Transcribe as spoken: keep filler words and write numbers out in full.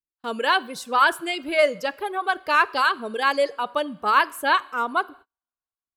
हमरा विश्वास नहि भेल जखन हमर काका हमरा लेल अपन बागसँ आमक